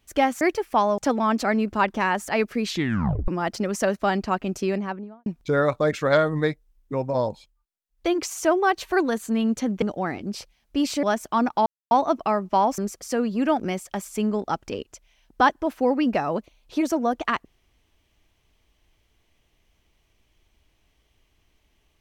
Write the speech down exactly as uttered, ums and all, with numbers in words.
guests to follow to launch our new podcast. I appreciate you so much. And it was so fun talking to you and having you on. Sarah, thanks for having me. Go Vols. Thanks so much for listening to The Orange. Be sure to follow us on all, all of our Vols so you don't miss a single update. But before we go, here's a look at